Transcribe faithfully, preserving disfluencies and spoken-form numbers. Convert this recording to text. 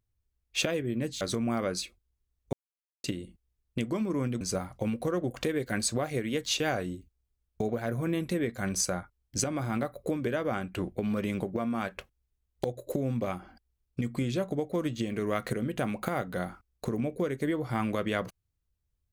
shaaha ibiri n'ekiika z'omwabazyo. Oti nigwo murundi guza omukoro gw'okutebeekanisibwa aheeru y'ekishaayi obwo hariho n'entebeekanisa z'amahanga kukumbira abantu omu muringo gw'amaato. Okukumba nikwija kuba kw'orugyendo rwa kilomita mukaaga kurumu okworeka eby'obuhangwa bya